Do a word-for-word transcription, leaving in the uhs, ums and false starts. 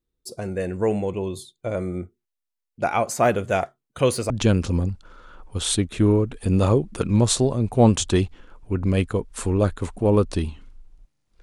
and then role models um, that outside of that, closest gentleman was secured in the hope that muscle and quantity would make up for lack of quality.